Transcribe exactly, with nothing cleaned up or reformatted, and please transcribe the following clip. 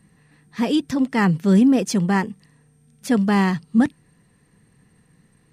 Hãy thông cảm với mẹ chồng bạn. Chồng bà mất